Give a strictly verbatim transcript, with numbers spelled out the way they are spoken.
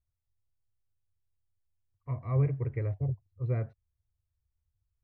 A, a ver, porque las armas, o sea,